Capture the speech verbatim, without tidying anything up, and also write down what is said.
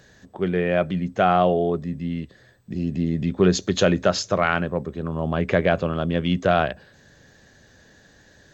quelle abilità o di, di, di, di, di quelle specialità strane proprio che non ho mai cagato nella mia vita.